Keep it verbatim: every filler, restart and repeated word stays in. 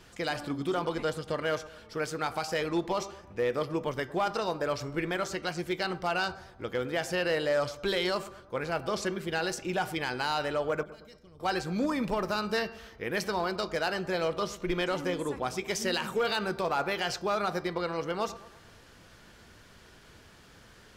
Que la estructura un poquito de estos torneos suele ser una fase de grupos, de dos grupos de cuatro, donde los primeros se clasifican para lo que vendría a ser el, los playoffs, con esas dos semifinales y la final, nada de lower bracket, con lo cual es muy importante en este momento quedar entre los dos primeros de grupo, así que se la juegan toda. Vega Squadron, hace tiempo que no los vemos.